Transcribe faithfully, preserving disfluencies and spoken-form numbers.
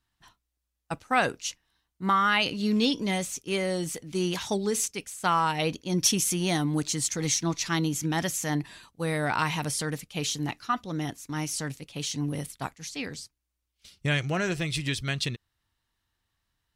approach. My uniqueness is the holistic side in T C M, which is traditional Chinese medicine, where I have a certification that complements my certification with Doctor Sears. Yeah, one of the things you just mentioned,